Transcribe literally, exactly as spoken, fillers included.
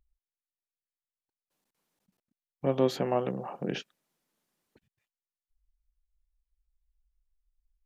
خلاص يا معلم، قشطة.